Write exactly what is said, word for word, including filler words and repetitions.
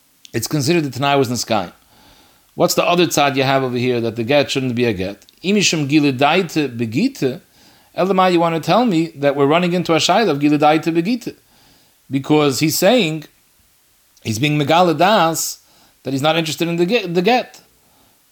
it's considered the Tanai was Niskayim. What's the other tzad you have over here that the get shouldn't be a get? Imishum Giledaita Begita. Elamai, you want to tell me that we're running into a shayla of Giledaita Begita. Because he's saying, he's being megaladas, that he's not interested in the get. The get.